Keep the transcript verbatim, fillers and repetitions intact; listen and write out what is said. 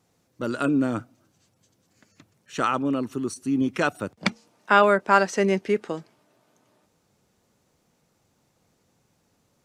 بل أن شعبنا الفلسطيني كافة. Our Palestinian people